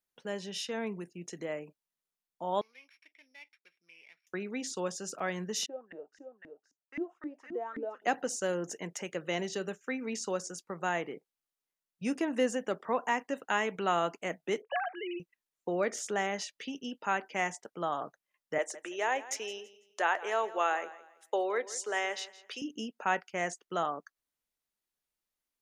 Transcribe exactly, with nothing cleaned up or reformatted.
Pleasure sharing with you today. All links to connect with me and free resources are in the show notes. Feel free to download episodes and take advantage of the free resources provided. You can visit the Proactive Eye blog at bit.ly forward slash PE podcast blog. That's bit.ly forward slash PE podcast blog.